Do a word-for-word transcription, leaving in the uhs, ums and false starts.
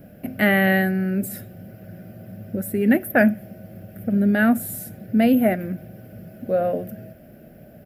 and we'll see you next time from the Mouse Mayhem world.